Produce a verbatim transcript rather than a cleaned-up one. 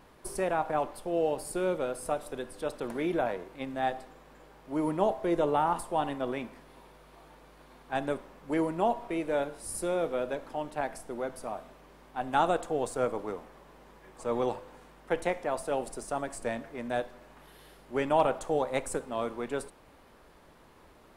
set up our Tor server such that it's just a relay, in that we will not be the last one in the link. And the, we will not be the server that contacts the website. Another Tor server will. So we'll protect ourselves to some extent in that we're not a Tor exit node, we're just